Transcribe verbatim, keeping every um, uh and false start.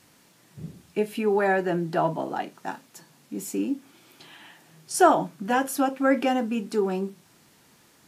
if you wear them double like that. You see? So that's what we're gonna be doing